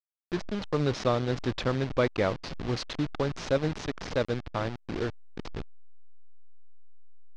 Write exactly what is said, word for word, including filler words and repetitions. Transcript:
Distance from the Sun as determined by Gauss was two point seven six seven times the Earth's distance.